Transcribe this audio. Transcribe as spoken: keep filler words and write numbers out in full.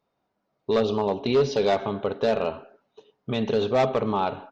Les malalties s'agafen per terra, mentre es va per mar.